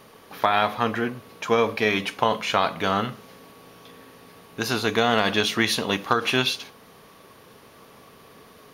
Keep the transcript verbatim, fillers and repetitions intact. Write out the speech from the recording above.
five hundred twelve gauge pump shotgun. This is a gun I just recently purchased.